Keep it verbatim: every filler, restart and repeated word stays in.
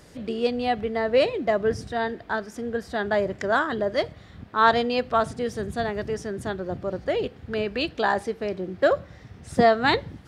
DNA அப்படின்னாவே double strand அது single ஸ்ட்ராண்டாக இருக்குதா அல்லது ஆர்என்ஏ பாசிட்டிவ் சென்ஸாக நெகட்டிவ் சென்ஸான்றதை பொறுத்து it may be classified into seven